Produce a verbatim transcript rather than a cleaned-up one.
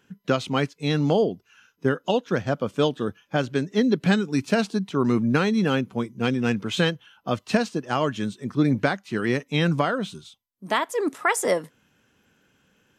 dust mites, and mold. Their Ultra HEPA filter has been independently tested to remove ninety-nine point nine nine percent of tested allergens, including bacteria and viruses. That's impressive.